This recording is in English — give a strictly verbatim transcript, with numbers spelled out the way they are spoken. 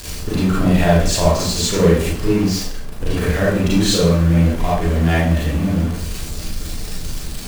The Duke might have his foxes destroyed if you please, but he could hardly do so and remain a popular magnet in England.